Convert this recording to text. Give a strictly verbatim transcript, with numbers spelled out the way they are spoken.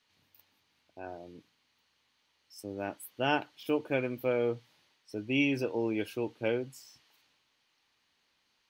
Um, so that's that. Shortcode info. So these are all your shortcodes.